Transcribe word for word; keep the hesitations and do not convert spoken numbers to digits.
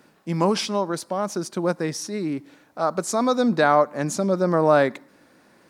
emotional responses to what they see, uh, but some of them doubt, and some of them are like,